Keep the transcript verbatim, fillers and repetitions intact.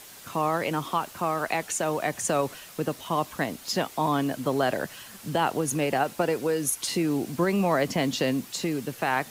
car in a hot car, X O X O, with a paw print on the letter. That was made up, but it was to bring more attention to the fact